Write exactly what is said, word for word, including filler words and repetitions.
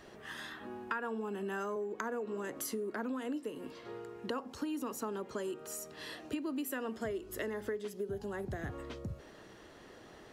I don't want to know. I don't want to. I don't want anything. Don't, please don't sell no plates. People be selling plates and their fridges be looking like that.